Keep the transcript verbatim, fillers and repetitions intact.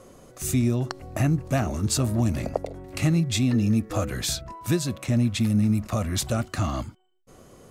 feel, and balance of winning. Kenny Giannini Putters. Visit Kenny Giannini Putters dot com.